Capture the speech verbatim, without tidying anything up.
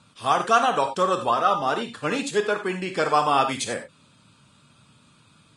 હાડકાના ડોક્ટરો દ્વારા મારી ઘણી છેતરપિંડી કરવામાં આવી છે.